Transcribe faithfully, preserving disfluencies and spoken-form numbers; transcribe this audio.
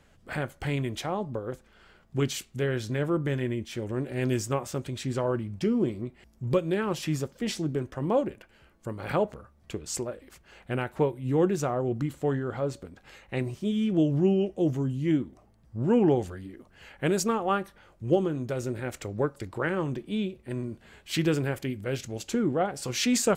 have pain in childbirth, which there's never been any children and is not something she's already doing. But now she's officially been promoted from a helper to a slave. And I quote, "Your desire will be for your husband, and he will rule over you." Rule over you. And it's not like woman doesn't have to work the ground to eat, and she doesn't have to eat vegetables too, right? So she suffers